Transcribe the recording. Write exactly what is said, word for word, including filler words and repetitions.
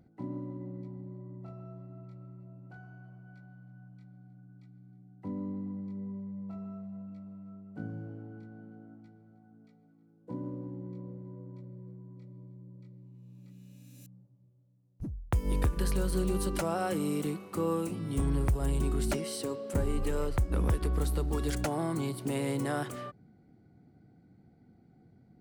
Слезы льются твоей рекой, не унывай, не грусти, все пройдет. Давай ты просто будешь помнить меня.